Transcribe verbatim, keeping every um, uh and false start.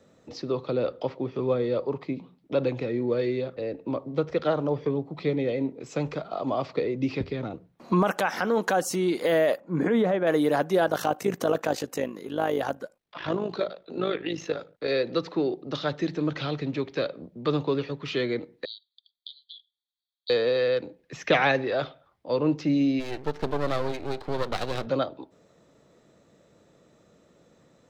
sidoo kale qofku wuxuu waayaa urkii dhadhanka ayuu waayaa dadka qaarna wuxuu ku keenayaa in sanka ama afka ay dhiig ka keenaan marka xanuunkaasi muxuu yahay baa la yiri hadii aad dhaqaatiirta la kaashateen ilaa iyo hadda xanuunka noociisa dadku dhaqaatiirta marka halkan joogta badankooda waxay ku sheegeen iska caadi ah oo runtii dadka badanaa way ku wada dhacday haddana